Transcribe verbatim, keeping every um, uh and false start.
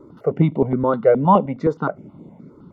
for people who might go, might be just that